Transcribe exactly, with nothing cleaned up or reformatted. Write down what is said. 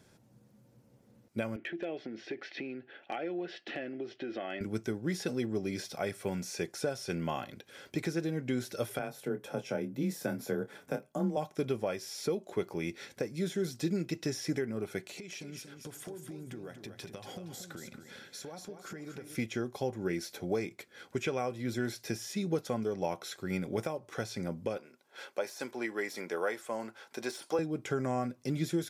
Now in two thousand sixteen, i O S ten was designed with the recently released iPhone six S in mind, because it introduced a faster Touch I D sensor that unlocked the device so quickly that users didn't get to see their notifications before being directed to the home screen. So Apple created a feature called Raise to Wake, which allowed users to see what's on their lock screen without pressing a button. By simply raising their iPhone, the display would turn on and users